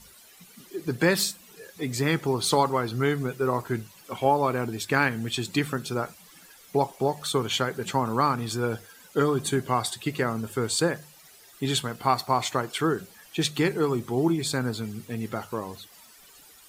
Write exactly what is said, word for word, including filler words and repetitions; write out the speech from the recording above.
the best example of sideways movement that I could highlight out of this game, which is different to that block-block sort of shape they're trying to run, is the early two pass to Kiko in the first set. He just went pass, pass straight through. Just get early ball to your centres and, and your back rows.